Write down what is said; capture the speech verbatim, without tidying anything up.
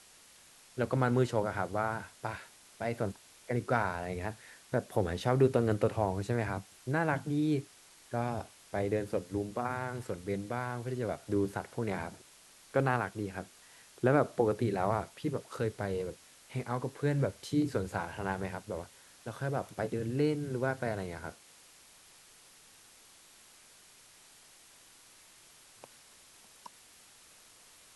แล้วก็มัดมือชกอะครับว่าป่ะไปสวนกันดีกว่าอะไรเงี้ยแบบผมอะชอบดูตัวเงินตัวทองใช่ไหมครับน่ารักดีก็ไปเดินสวนลุมบ้างสวนเบญบ้างเพื่อที่จะแบบดูสัตว์พวกเนี้ยครับก็น่ารักดีครับแล้วแบบปกติแล้วอ่ะพี่แบบเคยไปแบบแฮงเอาท์กับเพื่อนแบบที่สวนสาธารณะไหมครับแบบว่าเราค่อยแบบไปเดินเล่นหรือว่าไปอะไรอย่างเงี้ยครับ